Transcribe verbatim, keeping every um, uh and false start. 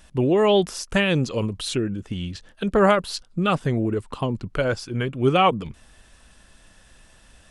The world stands on absurdities, and perhaps nothing would have come to pass in it without them.